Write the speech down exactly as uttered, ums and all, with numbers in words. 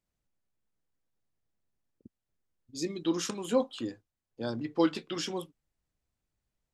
Bizim bir duruşumuz yok ki. Yani bir politik duruşumuz